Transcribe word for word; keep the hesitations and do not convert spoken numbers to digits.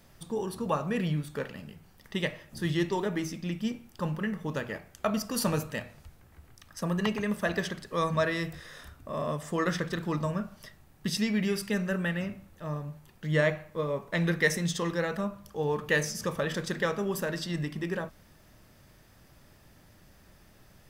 उसको उसको बाद में रीयूज कर लेंगे, ठीक है। सो ये तो होगा बेसिकली कि कंपोनेंट होता क्या है। अब इसको समझते हैं। समझने के लिए मैं फाइल का स्ट्रक्चर, हमारे फोल्डर स्ट्रक्चर खोलता हूँ मैं। पिछली वीडियोस के अंदर मैंने रिएक्ट एंगुलर कैसे इंस्टॉल करा था और कैसे इसका फाइल स्ट्रक्चर क्या होता है वो सारी चीज़ें देखी देखी आप